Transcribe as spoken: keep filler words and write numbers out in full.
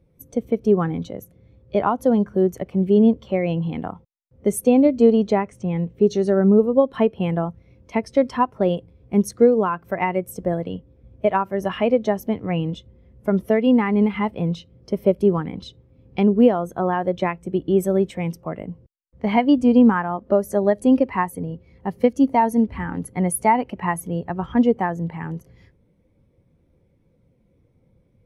to fifty-one inches. It also includes a convenient carrying handle. The standard duty jack stand features a removable pipe handle, textured top plate, and screw lock for added stability. It offers a height adjustment range from thirty-nine point five inch to fifty-one inch, and wheels allow the jack to be easily transported. The heavy-duty model boasts a lifting capacity of fifty thousand pounds and a static capacity of one hundred thousand pounds,